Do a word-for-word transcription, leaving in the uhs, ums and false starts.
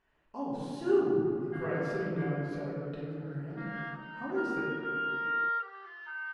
Oh, Sue! he cried, sitting down beside her and taking her hand. How is it?